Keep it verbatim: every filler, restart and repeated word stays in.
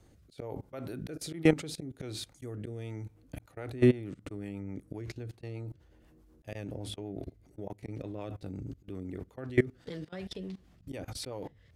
So, but th- that's really interesting because you're doing karate, you're doing weightlifting, and also walking a lot and doing your cardio. And biking. Yeah, so